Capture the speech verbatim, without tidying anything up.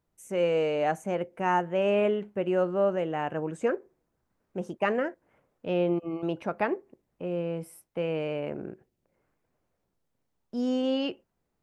se acerca del periodo de la Revolución Mexicana en Michoacán. Este, y